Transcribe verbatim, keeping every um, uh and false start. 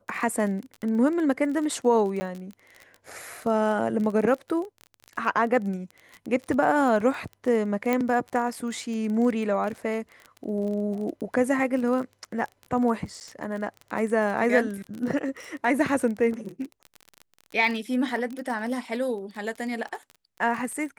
حسن. المهم المكان ده مش واو يعني. فلما جربته ع- عجبني. جبت بقى، رحت مكان بقى بتاع سوشي موري لو عارفاه، و... وكذا حاجة اللي هو لا طعم وحش. انا لا عايزة عايزة بجد؟ ال... عايزة حسن تاني. يعني في محلات بتعملها حلو ومحلات تانية لأ؟ آه، حسيت